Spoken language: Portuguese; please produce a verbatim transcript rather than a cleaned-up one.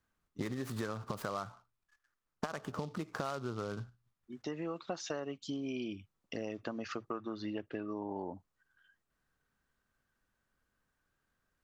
E eles decidiram cancelar. Cara, que complicado, velho. E teve outra série que é, também foi produzida pelo...